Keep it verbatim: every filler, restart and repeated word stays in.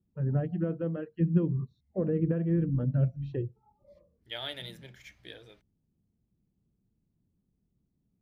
Hani belki biraz daha merkezde oluruz. Oraya gider gelirim ben tarzı bir şey. Ya aynen, İzmir küçük bir yer zaten.